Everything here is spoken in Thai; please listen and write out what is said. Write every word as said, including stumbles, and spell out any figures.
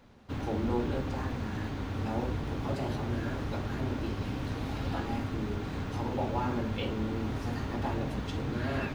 ผมโดนเลิกจ้างมาแล้วผมเข้าใจเขานะแบบห้าปีตอนแรกคือเขาก็บอกว่ามันเป็นสถานการณ์แบบฉุกเฉินมาก